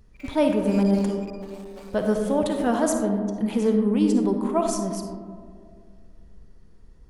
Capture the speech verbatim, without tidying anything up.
played with him a little, but the thought of her husband and his unreasonable crossness